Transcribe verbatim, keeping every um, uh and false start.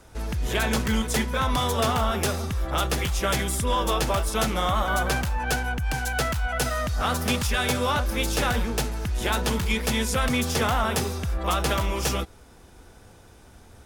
Я люблю тебя, малая, отвечаю слово пацана. Отвечаю, отвечаю, я других не замечаю, потому что